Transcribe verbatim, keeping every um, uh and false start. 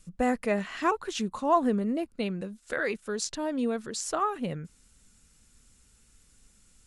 Becca, how could you call him a nickname the very first time you ever saw him?